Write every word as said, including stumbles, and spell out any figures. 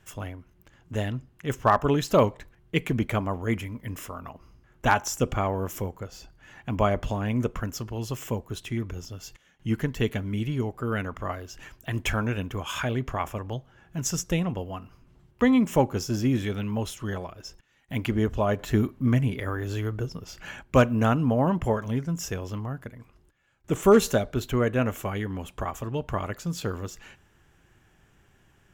flame. Then, if properly stoked, it can become a raging inferno. That's the power of focus. And by applying the principles of focus to your business, you can take a mediocre enterprise and turn it into a highly profitable and sustainable one. Bringing focus is easier than most realize and can be applied to many areas of your business, but none more importantly than sales and marketing. The first step is to identify your most profitable products and service